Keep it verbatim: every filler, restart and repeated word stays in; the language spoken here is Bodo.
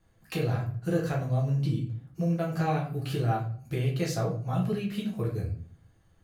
उखिला रोखा नङामोन दि मुंदांखा उखिला बे केसाव माबोरै फिन हरगोन।